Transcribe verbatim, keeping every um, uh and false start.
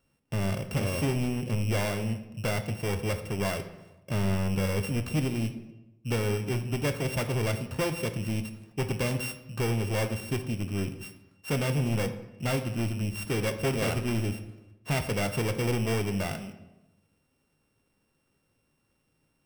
uh, kind of singing and yawing back and forth left to right. And uh, it's repeatedly, the, the, the death roll cycles are lasting twelve seconds each, with the banks going as large as fifty degrees. So imagine, you know, ninety degrees would be straight up, forty-five yeah. degrees is half of that, so like a little more than that.